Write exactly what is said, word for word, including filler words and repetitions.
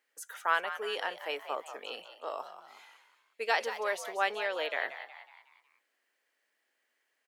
was chronically unfaithful to me. Ugh. We got divorced one year later.